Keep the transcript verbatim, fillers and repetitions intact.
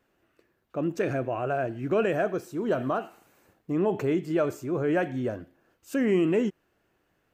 咁即係話咧，如果你係一個小人物，你屋企只有少許一二人，雖然你